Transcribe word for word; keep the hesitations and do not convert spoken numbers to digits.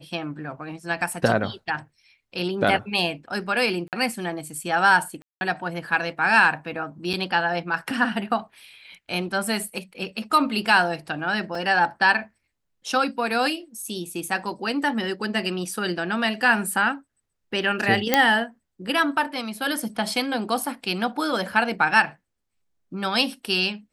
ejemplo, porque es una casa claro, chiquita. El claro. internet, hoy por hoy el internet es una necesidad básica, no la puedes dejar de pagar, pero viene cada vez más caro. Entonces es, es complicado esto, ¿no? De poder adaptar. Yo hoy por hoy, sí, si saco cuentas, me doy cuenta que mi sueldo no me alcanza, pero en sí. realidad gran parte de mi sueldo se está yendo en cosas que no puedo dejar de pagar. No es que